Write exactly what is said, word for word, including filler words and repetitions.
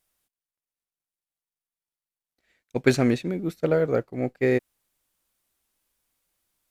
O pues a mí sí me gusta la verdad, como que